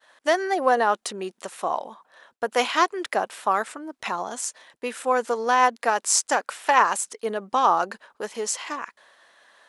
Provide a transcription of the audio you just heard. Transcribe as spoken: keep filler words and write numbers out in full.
Then they went out to meet the foe, but they hadn't got far from the palace before the lad got stuck fast in a bog with his hack.